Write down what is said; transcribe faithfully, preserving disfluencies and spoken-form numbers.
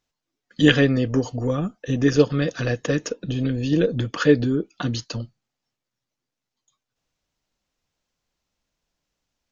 Irénée Bourgois est désormais à la tête d'une ville de près de habitants.